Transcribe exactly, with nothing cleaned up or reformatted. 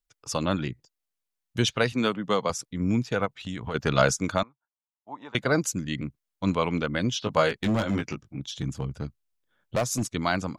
sondern lebt. Wir sprechen darüber, was Immuntherapie heute leisten kann, wo ihre Grenzen liegen und warum der Mensch dabei immer im Mittelpunkt stehen sollte. Lasst uns gemeinsam